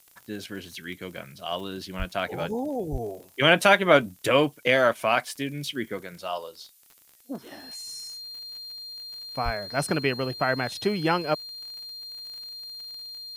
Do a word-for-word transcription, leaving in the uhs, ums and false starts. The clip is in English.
versus Rico Gonzalez. You want to talk about? Ooh. You want to talk about dope era Fox students? Rico Gonzalez. Yes. Fire. That's going to be a really fire match. Two young up.